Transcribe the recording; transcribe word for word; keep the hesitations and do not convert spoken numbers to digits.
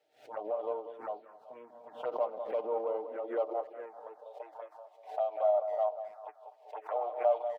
you know, one of those, you know, can circle on the schedule where, you know, you have an opportunity to make a statement, and, uh, you know, it's always nice